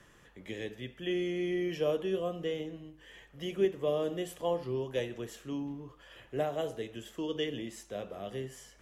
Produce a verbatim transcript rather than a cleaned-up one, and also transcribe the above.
Gret vi plija dur an den, digwet van estranjour gaet vwes flour, la ras deiz deus four de list a barres.